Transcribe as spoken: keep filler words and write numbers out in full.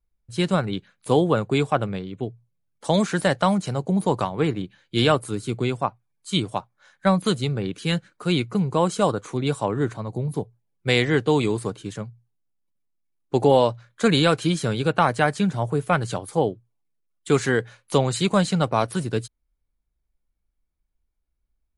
阶段里走稳规划的每一步，同时在当前的工作岗位里也要仔细规划、计划，让自己每天可以更高效地处理好日常的工作，每日都有所提升。不过，这里要提醒一个大家经常会犯的小错误，就是总习惯性的把自己的